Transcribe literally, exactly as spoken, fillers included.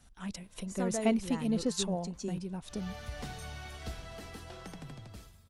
I don't think there is anything in it at all, Lady Lufton.